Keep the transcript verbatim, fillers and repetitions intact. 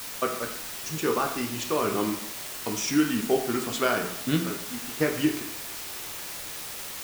Og, og det synes jeg jo bare, at det er historien om, om syrlige frugtøl fra Sverige. Mm. De, de kan virkelig.